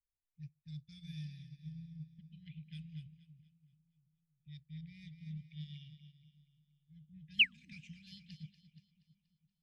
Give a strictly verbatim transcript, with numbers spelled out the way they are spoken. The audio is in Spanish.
Se trata de un tipo mexicano que tiene como que, como que hay un ricachón ahí que se